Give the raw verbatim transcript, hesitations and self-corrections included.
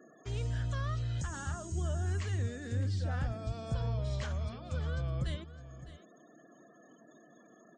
I was in shock.